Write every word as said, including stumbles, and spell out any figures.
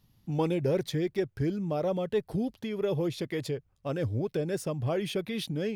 મને ડર છે કે ફિલ્મ મારા માટે ખૂબ તીવ્ર હોઈ શકે છે અને હું તેને સંભાળી શકીશ નહીં.